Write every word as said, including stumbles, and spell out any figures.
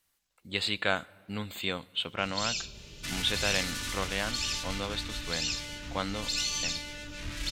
Jessica Nunzio sopranoak Musetaren rolean ondo abestu zuen, Quando en